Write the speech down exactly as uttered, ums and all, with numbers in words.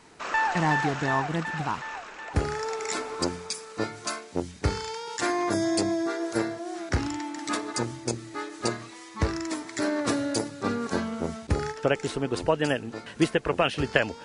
Radio Beograd dva. Rekli su mi, gospodine, vi ste propanšili temu.